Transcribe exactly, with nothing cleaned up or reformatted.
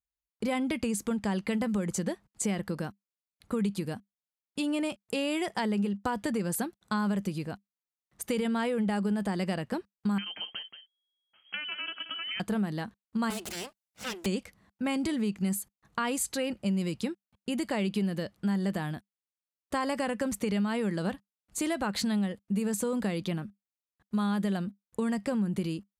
രണ്ട് ടീസ്പൂൺ കൽക്കണ്ടം പൊടിച്ചത് ചേർക്കുക. കുടിക്കുക. ഇങ്ങനെ ഏഴ് അല്ലെങ്കിൽ പത്ത് ദിവസം ആവർത്തിക്കുക. സ്ഥിരമായി ഉണ്ടാകുന്ന തലകറക്കം മാത്രമല്ല, migraine, headache, mental weakness, I strain എന്നിവയ്ക്കും ഇത് കഴിക്കുന്നത് നല്ലതാണ്. തലകറക്കം സ്ഥിരമായുള്ളവർ ചില ഭക്ഷണങ്ങൾ ദിവസവും കഴിക്കണം. മാതളം, ഉണക്കമുന്തിരി,